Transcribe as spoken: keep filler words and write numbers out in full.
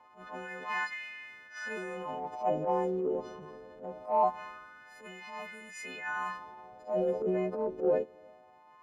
ซึ่งแผ่นดาวแล้วก็คุณพ่อเพิ่งเสียเธอคุณแม่ก็ป่วย